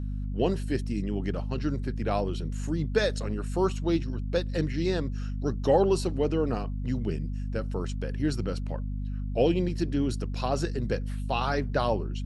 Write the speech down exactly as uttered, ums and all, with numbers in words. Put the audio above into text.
one hundred fifty dollars and you will get one hundred fifty dollars in free bets on your first wager with BetMGM, regardless of whether or not you win that first bet. Here's the best part. All you need to do is deposit and bet five dollars